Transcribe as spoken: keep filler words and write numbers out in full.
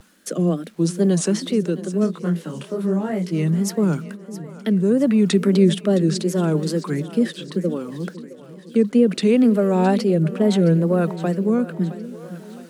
Art was the necessity that the workman felt for variety in his work, and though the beauty produced by this desire was a great gift to the world, yet the obtaining variety and pleasure in the work by the workman